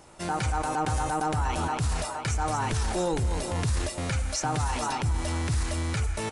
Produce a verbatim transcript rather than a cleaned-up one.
Вставай, вставай, пол, вставай.